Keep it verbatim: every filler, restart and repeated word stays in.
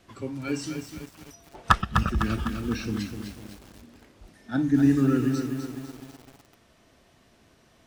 willkommen heißen. Wir hatten alle schon angenehm oder wie